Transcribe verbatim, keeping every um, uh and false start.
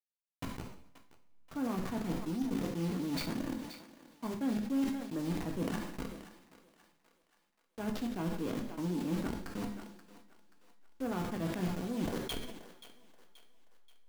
克劳太太紧紧地盯着医生，好半天门才被打开。小七小姐从里面走出，克劳太太转头问过去：“